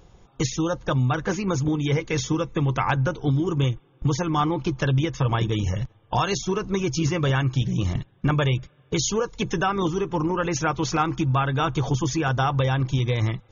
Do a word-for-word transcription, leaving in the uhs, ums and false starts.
इस सूरत का मरकजी मजमून यह है कि इस सूरत में मुतअद्दिद उमूर में मुसलमानों की तरबियत फरमाई गई है और इस सूरत में ये चीजें बयान की गई हैं। नंबर एक, इस सूरत की इब्तिदा में हुजूर पुरनूर अलैहिस्सलातु वस्सलाम की बारगाह के खुसूसी आदाब बयान किए गए हैं।